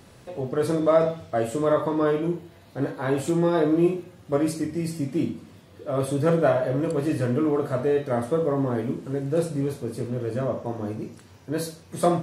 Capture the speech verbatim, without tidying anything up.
operation બાદ આઈસીયુમાં રાખવામાં આવેલું અને આઈસીયુમાં એમની પરિસ્થિતિ સ્થિતિ સુધરતા એમને પછી જનરલ વોર્ડ ખાતે ટ્રાન્સફર કરવામાં આવેલું અને દસ દિવસ પછી એમને રજા આપવામાં આવી હતી અને